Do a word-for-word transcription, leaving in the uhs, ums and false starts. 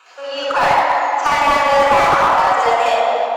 愉快，参加歌太好了，真的。